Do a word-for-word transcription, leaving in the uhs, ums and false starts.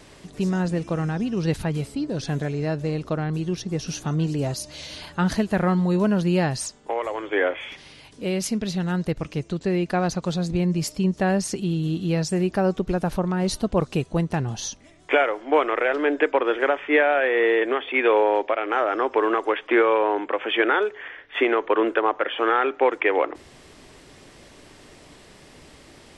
víctimas del coronavirus, de fallecidos en realidad del coronavirus y de sus familias. Ángel Terrón, muy buenos días. Hola, buenos días. Es impresionante porque tú te dedicabas a cosas bien distintas y, y has dedicado tu plataforma a esto. ¿Por qué? Cuéntanos. Claro, bueno, realmente por desgracia eh, no ha sido para nada, ¿no? Por una cuestión profesional, sino por un tema personal, porque bueno,